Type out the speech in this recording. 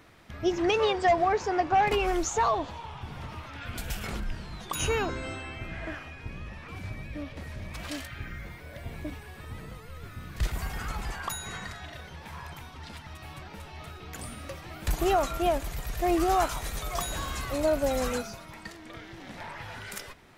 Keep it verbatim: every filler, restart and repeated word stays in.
These minions are worse than the Guardian himself. Shoot. Heal, heal. Hurry, heal up. A little bit at least.